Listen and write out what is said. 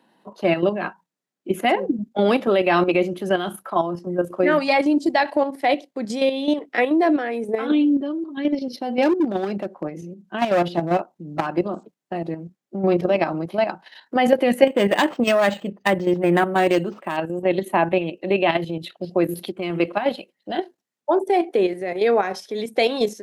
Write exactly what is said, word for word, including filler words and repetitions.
Qualquer lugar. Isso é muito legal, amiga, a gente usando as costas, as coisas. Não, e a gente da Confec podia ir ainda mais, né? Ainda mais, a gente fazia muita coisa. Ah, eu achava Babilônia, sério. Muito legal, muito legal. Mas eu tenho certeza, assim, eu acho que a Disney, na maioria dos casos, eles sabem ligar a gente com coisas que têm a ver com a gente, né? Com certeza, eu acho que eles têm isso.